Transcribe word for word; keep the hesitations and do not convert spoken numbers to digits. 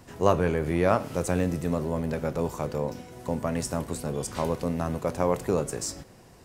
ლაბელებია და ძალიან დიდი მადლობა მინდა გადაუხადო კომპანიის დამფუძნებელს ქალბატონ ნანუკა თავართქილაძეს.